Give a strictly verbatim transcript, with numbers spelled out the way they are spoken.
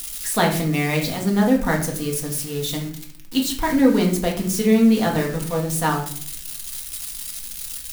Life and marriage as another parts of the association. Each partner wins by considering the other before the self.